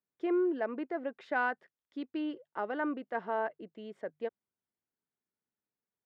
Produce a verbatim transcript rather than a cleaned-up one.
किं लम्बितवृक्षात् किपि अवलम्बितः इति सत्यम्?